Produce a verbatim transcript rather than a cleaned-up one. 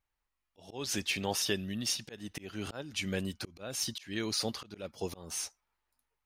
Rose est une ancienne municipalité rurale du Manitoba située au centre de la province.